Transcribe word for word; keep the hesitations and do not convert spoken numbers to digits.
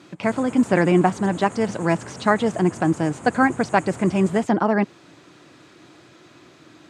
Carefully consider the investment objectives, risks, charges, and expenses. The current prospectus contains this and other information.